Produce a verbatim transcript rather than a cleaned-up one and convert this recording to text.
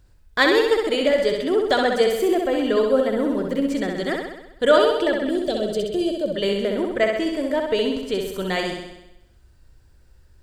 అనేక క్రీడా జట్లు తమ జెర్సీలపై లోగోలను ముద్రించినందున, రోయింగ్ క్లబ్లు తమ జట్టు యొక్క బ్లేడ్లను ప్రత్యేకంగా పెయింట్ చేసుకున్నాయి.